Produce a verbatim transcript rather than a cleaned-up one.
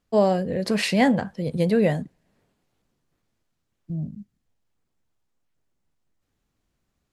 做呃做实验的，对，研究员。嗯。